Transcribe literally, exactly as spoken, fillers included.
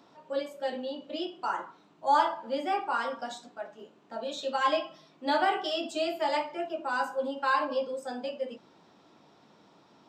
पुलिसकर्मी प्रीतपाल और विजयपाल गश्त पर थे। तभी शिवालिक नगर के जे सेलेक्टर के पास उन्हीं कार में दो संदिग्ध